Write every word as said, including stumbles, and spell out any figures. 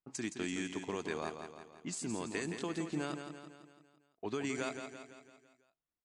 祭りというところでは、いつも伝統的な踊りが